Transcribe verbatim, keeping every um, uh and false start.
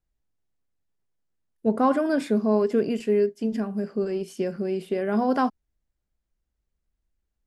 我高中的时候就一直经常会喝一些喝一些，然后到